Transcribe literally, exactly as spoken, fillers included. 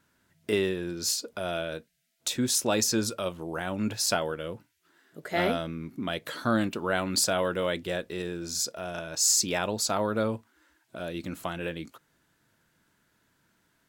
is uh, two slices of round sourdough. Okay. Um, my current round sourdough I get is uh, Seattle sourdough. Uh, you can find it at any